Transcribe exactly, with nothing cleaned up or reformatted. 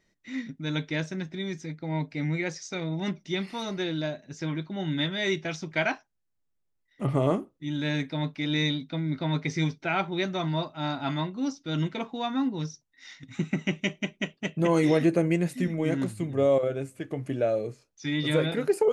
de lo que hacen streaming, es como que muy gracioso. Hubo un tiempo donde la- se volvió como un meme editar su cara. Ajá. Y le, como que le, como, como que si estaba jugando a, Mo- a, Among Us, pero nunca lo jugó a Among Us. No, igual yo también estoy muy acostumbrado a ver este compilados. Sí, O yo, sea, creo que es algo